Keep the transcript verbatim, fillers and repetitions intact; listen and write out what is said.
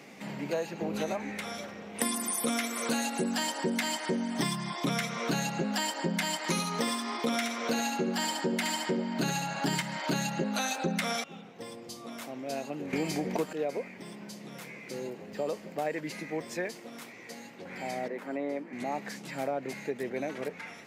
दिघा এসে পৌঁছালাম। আমরা এখন রুম বুক করতে যাব, তো চলো। বাইরে বৃষ্টি পড়ছে আর এখানে মাস্ক ছাড়া ঢুকতে দেবে না ঘরে।